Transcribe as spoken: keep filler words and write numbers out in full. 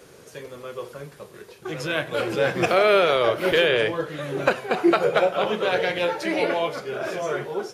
Thing the mobile phone coverage. Exactly, exactly. Oh, okay. I'll be back. I got two more walks to go. Sorry.